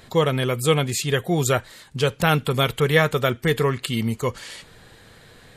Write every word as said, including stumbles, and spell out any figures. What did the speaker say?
ancora nella zona di Siracusa, già tanto martoriata dal petrolchimico.